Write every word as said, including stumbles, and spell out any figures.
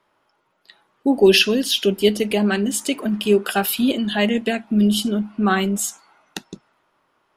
Hugo Schulz studierte Germanistik und Geographie in Heidelberg, München und Mainz.